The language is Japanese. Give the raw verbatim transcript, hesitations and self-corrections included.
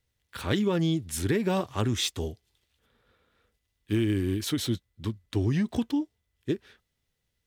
会話にズレがある人。えー、それ、それ、ど、どういうこと？え、